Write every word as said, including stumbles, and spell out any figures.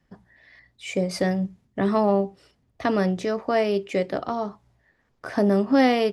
学生，然后他们就会觉得哦，可能会